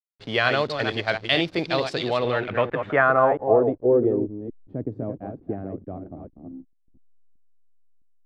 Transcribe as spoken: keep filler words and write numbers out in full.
piano, and if you have anything else that you want to learn about the piano or the organ, check us out at piano dot com.